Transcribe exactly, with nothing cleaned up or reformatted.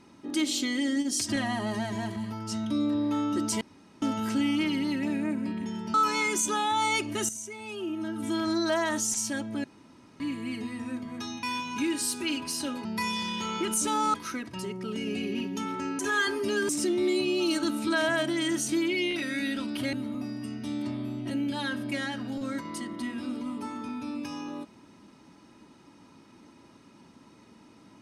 dishes stacked, the table cleared, always like the scene of the Last Supper here. You speak so, it's all cryptically, it's not news to me, the flood is here, it'll carry, and I've got work to do.